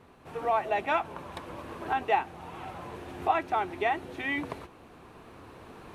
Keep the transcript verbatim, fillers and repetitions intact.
The right leg up and down. Five times again. Two,